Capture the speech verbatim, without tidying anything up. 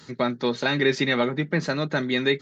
en cuanto a sangre. Sin embargo, estoy pensando también de